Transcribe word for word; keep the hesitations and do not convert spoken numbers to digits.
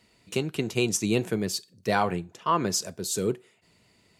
contains the infamous Doubting Thomas episode